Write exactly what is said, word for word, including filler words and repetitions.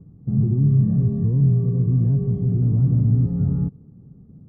La sombra dilata por la vaga mesa.